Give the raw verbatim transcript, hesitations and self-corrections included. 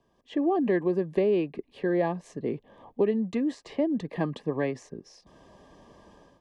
She wondered with a vague curiosity what induced him to come to the races.